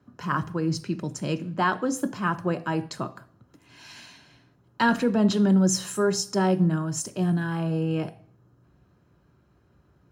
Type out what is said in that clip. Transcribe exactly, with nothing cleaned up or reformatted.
pathways people take. That was the pathway I took. After Benjamin was first diagnosed and I